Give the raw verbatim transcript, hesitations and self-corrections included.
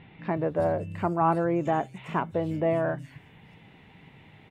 kind of the camaraderie that happened there.